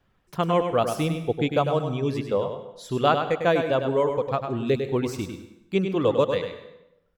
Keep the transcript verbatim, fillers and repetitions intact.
স্থানৰ প্ৰাচীন পকীকামত নিয়োজিত চোলাত টেকা ইটাবোৰৰ কথা উল্লেখ কৰিছিল, কিন্তু লগতে